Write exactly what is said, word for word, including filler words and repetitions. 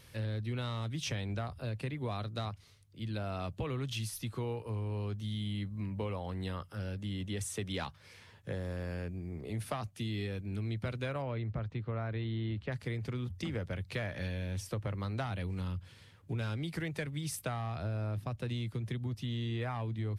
eh, di una vicenda eh, che riguarda il polo logistico eh, di Bologna, eh, di, di S D A. Eh, infatti eh, non mi perderò in particolari chiacchiere introduttive, perché eh, sto per mandare una, una micro intervista eh, fatta di contributi audio